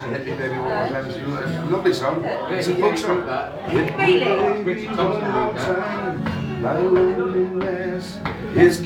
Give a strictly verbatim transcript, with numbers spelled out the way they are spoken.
Happy baby, one more time. It's a lovely song. It's a folk song. Really? His